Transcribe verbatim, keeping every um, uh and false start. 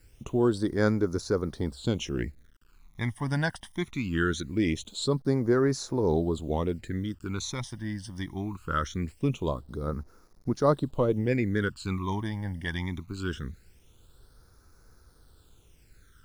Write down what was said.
towards the end of the seventeenth century, and for the next fifty years at least something very slow was wanted to meet the necessities of the old-fashioned flintlock gun, which occupied many minutes in loading and getting into position.